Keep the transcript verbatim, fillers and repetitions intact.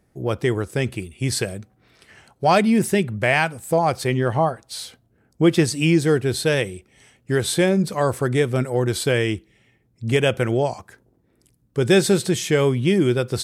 what they were thinking. He said, "Why do you think bad thoughts in your hearts? Which is easier to say, 'Your sins are forgiven,' or to say, 'Get up and walk'? But this is to show you that the